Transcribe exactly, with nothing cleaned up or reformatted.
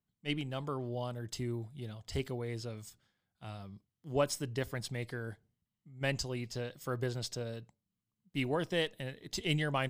maybe number one or two, you know, takeaways of um, what's the difference maker mentally to for a business to be worth it, and to, in your mind,